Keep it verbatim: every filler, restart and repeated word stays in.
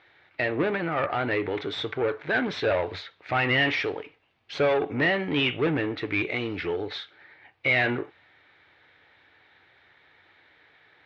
and women are unable to support themselves financially. So men need women to be angels, and